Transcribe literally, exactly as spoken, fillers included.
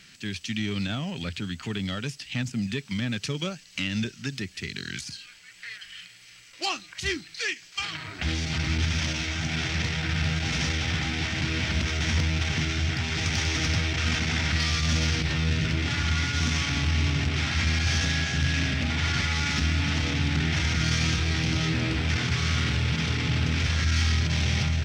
Their studio now, Elektra recording artist, Handsome Dick Manitoba, and The Dictators. One, two, three, four.